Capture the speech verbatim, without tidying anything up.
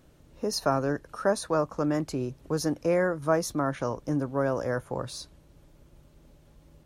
His father, Cresswell Clementi, was an Air Vice-Marshal in the Royal Air Force.